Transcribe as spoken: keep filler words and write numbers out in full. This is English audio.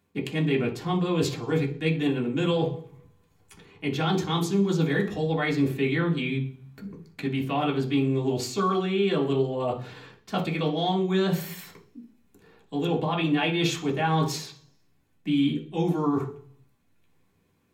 Dikembe Mutombo is terrific big man in the middle. And John Thompson was a very polarizing figure. He could be thought of as being a little surly, a little uh, tough to get along with, a little Bobby Knight-ish without the over